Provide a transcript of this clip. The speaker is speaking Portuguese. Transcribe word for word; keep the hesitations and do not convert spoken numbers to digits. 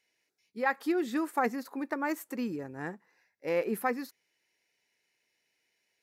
E aqui o Gil faz isso com muita maestria, né, eh, e faz isso